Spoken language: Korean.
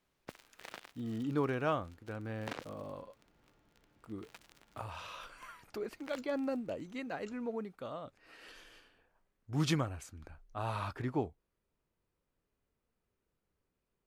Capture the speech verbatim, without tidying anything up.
이, 이 노래랑 그다음에 어 그 아 또 생각이 안 난다. 이게 나이를 먹으니까 무지 많았습니다. 아 그리고